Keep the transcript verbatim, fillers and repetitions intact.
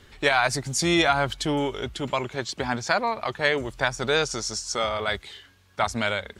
Yeah, as you can see, I have two two bottle cages behind the saddle. Okay, we've tested this. This is uh, like doesn't matter.